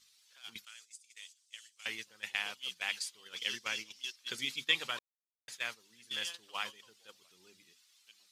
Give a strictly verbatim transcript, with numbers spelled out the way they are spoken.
we finally see that everybody is going to have a backstory. Like everybody, because if you think about it, it has to have a reason as to why they hooked up with Olivia.